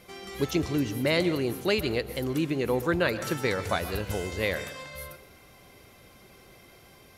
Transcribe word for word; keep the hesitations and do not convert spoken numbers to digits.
which includes manually inflating it and leaving it overnight to verify that it holds air.